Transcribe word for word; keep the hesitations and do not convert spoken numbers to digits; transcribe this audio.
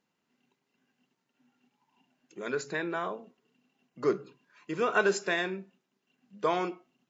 You understand now? Good. If you don't understand, don't